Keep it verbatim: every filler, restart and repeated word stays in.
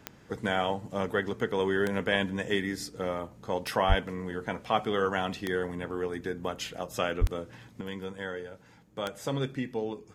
with now, uh, Greg LaPiccola. We were in a band in the eighties uh, called Tribe, and we were kind of popular around here, and we never really did much outside of the New England area. But some of the people